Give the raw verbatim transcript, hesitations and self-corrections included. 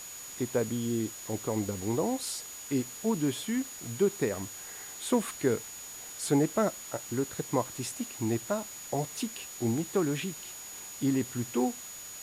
est habillé en corne d'abondance et au-dessus deux termes. Sauf que ce n'est pas, le traitement artistique n'est pas antique ou mythologique. Il est plutôt